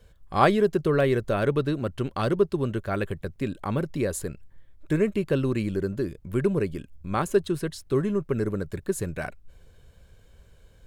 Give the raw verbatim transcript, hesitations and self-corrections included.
ஆயிரத்து தொள்ளாயிரத்து அறுபது மற்றும் அறுபத்து ஒன்று காலகட்டத்தில், அமர்த்யா சென் டிரினிட்டி கல்லூரியிலிருந்து விடுமுறையில் மாசசூசெட்ஸ் தொழில்நுட்ப நிறுவனத்திற்கு சென்றார்.